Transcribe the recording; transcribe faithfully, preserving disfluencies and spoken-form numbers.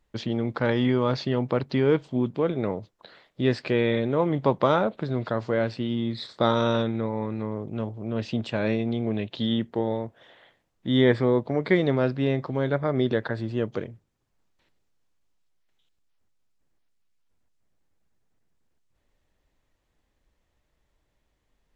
Sí, nunca he ido así a un partido de fútbol, no. Y es que no, mi papá pues nunca fue así fan, no, no, no, no es hincha de ningún equipo. Y eso como que viene más bien como de la familia casi siempre.